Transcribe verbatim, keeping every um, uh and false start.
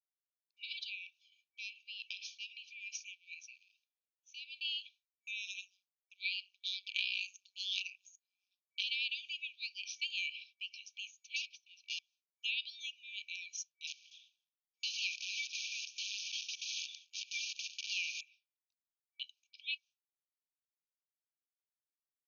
And uh, gave me a seventy-five cent raising. seventy-three punk-ass coins. And I don't even really see it because these taxes are gobbling my ass up.